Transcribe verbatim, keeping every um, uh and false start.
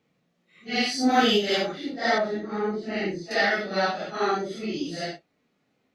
Next morning there were two thousand palm friends scattered throughout the palm trees.